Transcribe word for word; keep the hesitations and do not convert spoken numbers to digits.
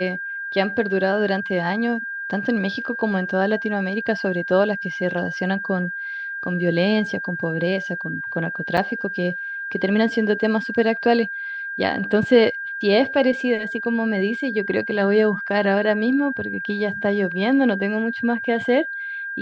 que han perdurado durante años, tanto en México como en toda Latinoamérica, sobre todo las que se relacionan con, con violencia, con pobreza, con, con narcotráfico, que, que terminan siendo temas súper actuales. Ya, entonces, si es parecida, así como me dice, yo creo que la voy a buscar ahora mismo porque aquí ya está lloviendo, no tengo mucho más que hacer.